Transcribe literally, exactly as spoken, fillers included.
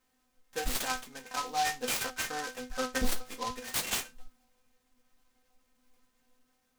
This document outlined the structure and purpose of the organization.